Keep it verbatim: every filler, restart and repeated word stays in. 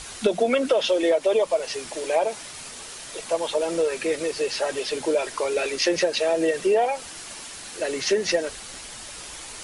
Documentos obligatorios para circular. Estamos hablando de que es necesario circular con la licencia nacional de identidad, la licencia